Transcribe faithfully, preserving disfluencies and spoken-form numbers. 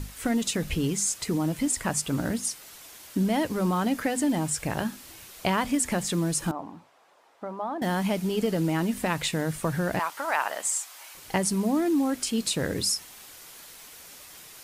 furniture piece to one of his customers, met Romana Krzeneska at his customer's home. Romana had needed a manufacturer for her apparatus as more and more teachers